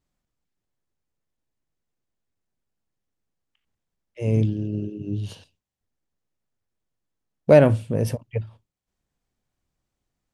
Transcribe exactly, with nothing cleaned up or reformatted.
El... Bueno, se me olvidó.